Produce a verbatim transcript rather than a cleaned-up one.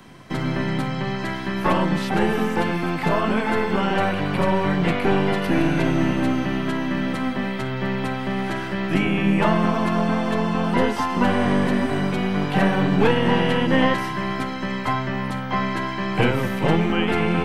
From Smith and Connor, Black Cornicle too, the honest man can win it if only